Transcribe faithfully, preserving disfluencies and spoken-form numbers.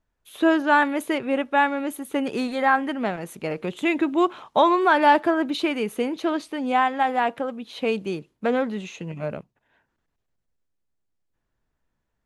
söz vermesi, verip vermemesi seni ilgilendirmemesi gerekiyor. Çünkü bu onunla alakalı bir şey değil. Senin çalıştığın yerle alakalı bir şey değil. Ben öyle düşünüyorum.